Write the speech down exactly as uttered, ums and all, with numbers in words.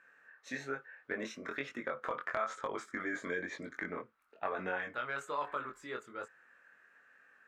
Siehst du, wenn ich ein richtiger Podcast-Host gewesen wäre, hätte ich es mitgenommen. Aber nein. Dann wärst du auch bei Lucia zu Gast.